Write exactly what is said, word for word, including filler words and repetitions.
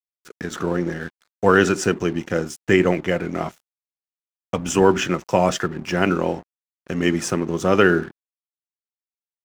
is growing there? Or is it simply because they don't get enough absorption of colostrum in general, and maybe some of those other